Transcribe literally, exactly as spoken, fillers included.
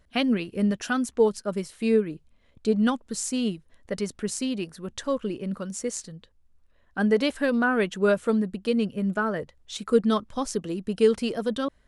Henry, in the transports of his fury, did not perceive that his proceedings were totally inconsistent, and that if her marriage were from the beginning invalid, she could not possibly be guilty of adultery.